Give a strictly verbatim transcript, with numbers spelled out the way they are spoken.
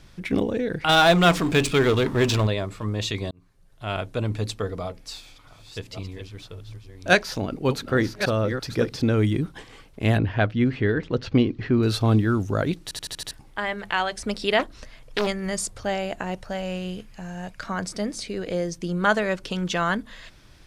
originally? Or? Uh, I'm not from Pittsburgh originally. I'm from Michigan. Uh, I've been in Pittsburgh about fifteen years or so. Excellent. Well, it's great uh, to get to know you and have you here. Let's meet who is on your right. I'm Alex Makita. In this play, I play uh, Constance, who is the mother of King John.